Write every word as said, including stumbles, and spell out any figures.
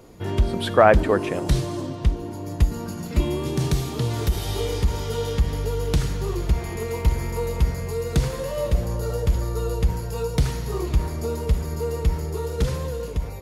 Subscribe to our channel.